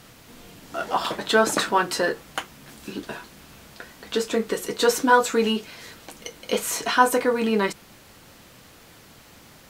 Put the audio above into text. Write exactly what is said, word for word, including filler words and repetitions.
Oh, I just want to just drink this. It just smells really, it's, it has like a really nice